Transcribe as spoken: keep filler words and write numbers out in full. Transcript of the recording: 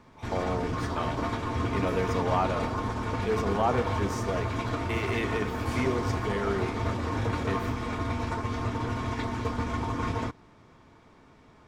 home stuff. You know, there's a lot of there's a lot of just like it, it, it feels very it,